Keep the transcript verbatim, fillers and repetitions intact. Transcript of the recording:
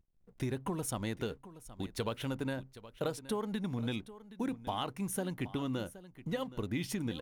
തിരക്കുള്ള സമയത്ത് ഉച്ചഭക്ഷണത്തിന് റെസ്റ്റോറന്റിന് മുന്നിൽ ഒരു പാർക്കിംഗ് സ്ഥലം കിട്ടുമെന്ന് ഞാൻ പ്രതീക്ഷിച്ചിരുന്നില്ല.